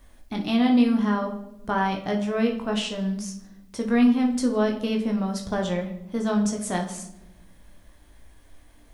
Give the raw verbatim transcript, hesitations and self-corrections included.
And Anna knew how, by adroit questions, to bring him to what gave him most pleasure, his own success.